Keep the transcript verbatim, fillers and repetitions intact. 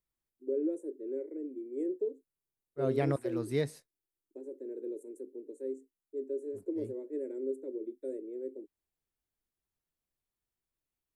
vuelvas a tener rendimientos. Pero ya no de los diez. Vas a tener de los once punto seis. Y entonces es okay. como se va generando esta bolita de nieve.